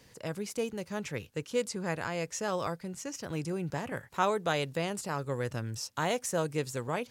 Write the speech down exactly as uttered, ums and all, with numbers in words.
Every state in the country, the kids who had I X L are consistently doing better. Powered by advanced algorithms, I X L gives the right